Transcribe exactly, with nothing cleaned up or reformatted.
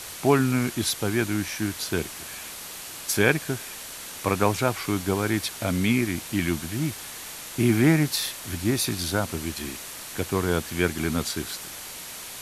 подпольную исповедующую церковь. Церковь, продолжавшую говорить о мире и любви и верить в десять заповедей, которые отвергли нацисты.